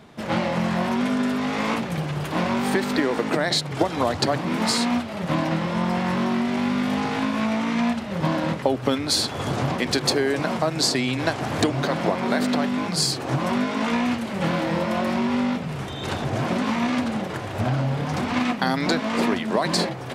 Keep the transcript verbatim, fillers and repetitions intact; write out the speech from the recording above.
fifty over crest, one right tightens. Opens, into turn, unseen, don't cut one, left tightens. And three right.